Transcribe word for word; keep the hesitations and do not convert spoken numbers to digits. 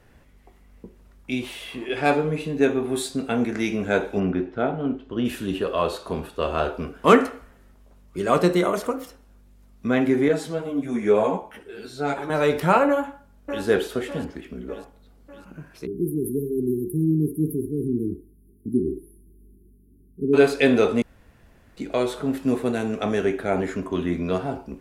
Ich habe mich in der bewussten Angelegenheit umgetan und briefliche Auskunft erhalten. Und? Wie lautet die Auskunft? Mein Gewährsmann in New York sagt... Amerikaner? Selbstverständlich, Milord. Aber das ändert nicht, die Auskunft nur von einem amerikanischen Kollegen erhalten.